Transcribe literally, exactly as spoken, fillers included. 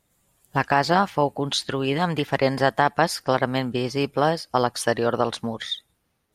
La casa fou construïda amb diferents etapes clarament visibles a l'exterior dels murs.